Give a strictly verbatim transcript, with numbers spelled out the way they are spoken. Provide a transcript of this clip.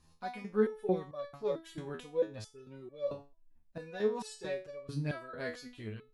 I can bring forward my clerks who were to witness the new will, and they will state that it was never executed.